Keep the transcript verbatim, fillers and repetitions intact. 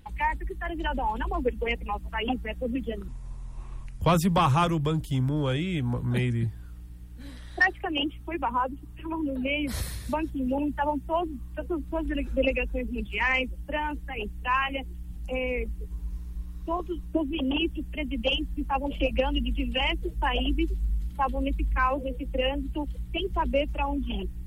A secretaria da ONU é uma vergonha para o nosso país, né, pro Rio de Janeiro. Quase barraram o Ban Ki-moon aí, Meire? Praticamente foi barrado, estavam no meio, Ban Ki-moon, estavam todos, todas as delegações mundiais, França, Itália, é, todos os ministros, presidentes que estavam chegando de diversos países, estavam nesse caos, nesse trânsito, sem saber para onde ir.